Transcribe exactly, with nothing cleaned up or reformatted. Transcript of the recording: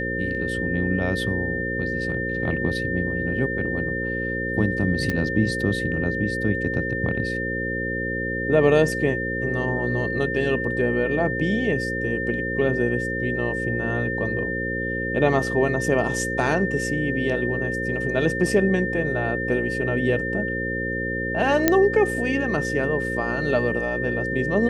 y los une un lazo pues de sangre, algo así me imagino yo, pero bueno, cuéntame si la has visto, si no la has visto y qué tal te parece. La verdad es que no, no, no he tenido la oportunidad de verla. Vi este, películas de Destino Final cuando era más joven, hace bastante, sí, vi alguna Destino Final, especialmente en la televisión abierta. Ah, nunca fui demasiado fan, la verdad, de las mismas.